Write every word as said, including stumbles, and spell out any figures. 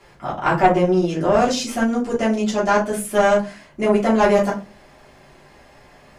academiilor și să nu putem niciodată să ne uităm la viața